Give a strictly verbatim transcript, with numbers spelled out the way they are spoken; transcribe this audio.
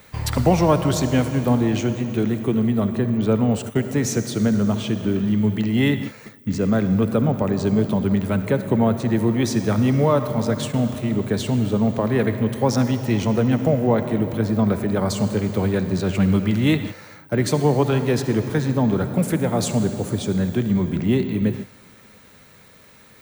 Bonjour à tous et bienvenue dans les Jeudis de l'économie dans lesquels nous allons scruter cette semaine le marché de l'immobilier, mis à mal notamment par les émeutes en deux mille vingt-quatre. Comment a-t-il évolué ces derniers mois? Transactions, prix, location, nous allons parler avec nos trois invités. Jean-Damien Ponroy, qui est le président de la Fédération territoriale des agents immobiliers, Alexandre Rodriguez, qui est le président de la Confédération des professionnels de l'immobilier, et Maître